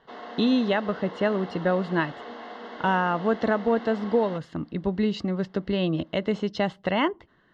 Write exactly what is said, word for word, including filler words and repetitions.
И я бы хотела у тебя узнать, а вот работа с голосом и публичные выступления – это сейчас тренд?